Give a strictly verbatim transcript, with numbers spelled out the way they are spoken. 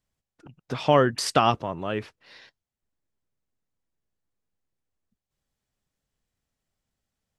the hard stop on life.